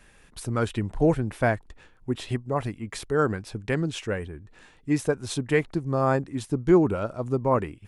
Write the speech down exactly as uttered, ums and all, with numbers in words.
The most important fact which hypnotic experiments have demonstrated is that the subjective mind is the builder of the body.